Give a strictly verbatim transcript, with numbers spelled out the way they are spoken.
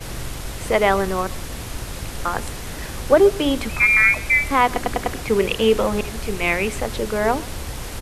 said Eleanor. Would it be too hard to enable him to marry such a girl?